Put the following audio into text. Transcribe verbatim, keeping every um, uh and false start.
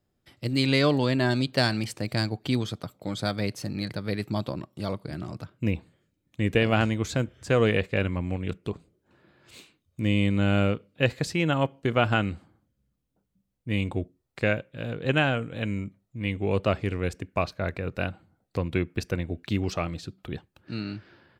Et niillä ei ollut enää mitään, mistä ikään kuin kiusata, kun sä veit sen, niiltä vedit maton jalkojen alta. Niin. Niitä ei vähän niin kuin sen, se oli ehkä enemmän mun juttu. Niin äh, ehkä siinä oppi vähän, niin kuin, kä- enää en niin kuin, ota hirveästi paskaa keltään ton tyyppistä niin kuin kiusaamisjuttuja. Mm.